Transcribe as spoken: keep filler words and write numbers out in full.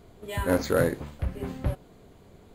Yeah. That's right.